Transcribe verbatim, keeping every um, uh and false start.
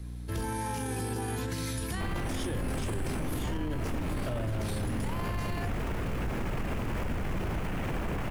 是是是呃，